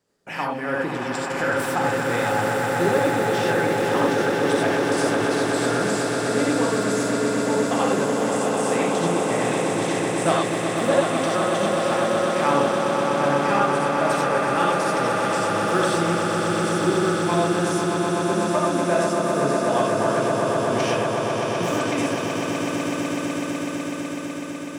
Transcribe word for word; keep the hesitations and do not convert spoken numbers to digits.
how Americans are just terrified of A I. The other people sharing a counter perspective to some of these concerns, and maybe one of these people thought of them as, let's say, to the A I industry itself. Let me turn to Tyler Cowen. Tyler Cowen is a professor of economics at Northeastern University. He's a Bloomberg columnist, but he's probably best known for his blog, Market Revolution.